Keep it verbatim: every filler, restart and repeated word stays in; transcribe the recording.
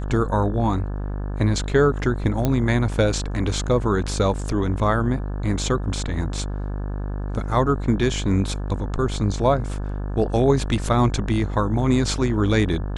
are one, and his character can only manifest and discover itself through environment and circumstance. The outer conditions of a person's life will always be found to be harmoniously related